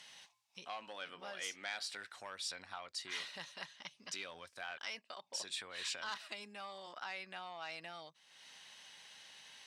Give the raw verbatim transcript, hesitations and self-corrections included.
It, Unbelievable. It a master course in how to deal with that I know. situation. I know, I know, I know.